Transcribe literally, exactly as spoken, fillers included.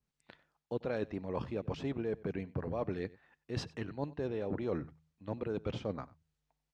Otra etimología posible, pero improbable, es el monte de Auriol, nombre de persona.